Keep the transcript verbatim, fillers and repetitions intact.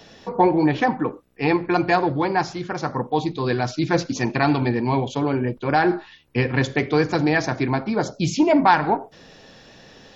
Pongo un ejemplo. He planteado buenas cifras a propósito de las cifras y centrándome de nuevo solo en el electoral eh, respecto de estas medidas afirmativas. Y sin embargo,